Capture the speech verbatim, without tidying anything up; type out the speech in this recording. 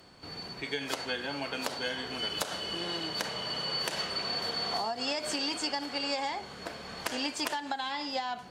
Chicken दस bag है, mutton दस बैग इसमें डाल। और ये चिल्ली चिकन के लिए है, चिल्ली चिकन बनाएं या